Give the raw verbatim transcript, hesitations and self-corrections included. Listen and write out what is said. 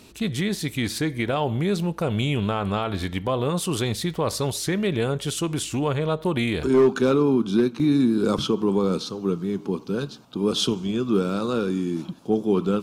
que disse que seguirá o mesmo caminho na análise de balanços em situação semelhante sob sua relatoria. Eu quero dizer que a sua provocação para mim é importante, estou assumindo ela e concordando